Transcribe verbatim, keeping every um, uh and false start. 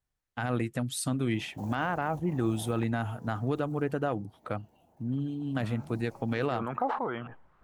Ali tem um sanduíche maravilhoso ali na, na Rua da Mureta da Urca. Hum, a gente Hum, podia comer eu lá. nunca fui.